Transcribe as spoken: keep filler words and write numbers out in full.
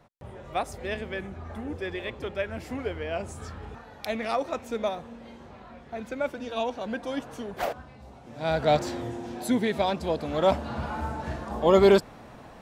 Was wäre, wenn du der Direktor deiner Schule wärst? Ein Raucherzimmer. Ein Zimmer für die Raucher mit Durchzug. Ah Gott, zu viel Verantwortung, oder? Oder würdest